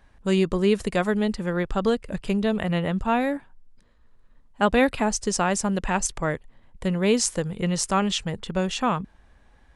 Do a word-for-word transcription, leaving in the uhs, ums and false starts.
Will you believe the government of a republic, a kingdom, and an empire?" Albert cast his eyes on the passport, then raised them in astonishment to Beauchamp.